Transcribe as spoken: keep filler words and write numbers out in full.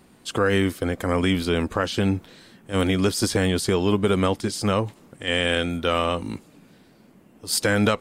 his grave, and it kind of leaves an impression. And when he lifts his hand, you'll see a little bit of melted snow, and um, he'll stand up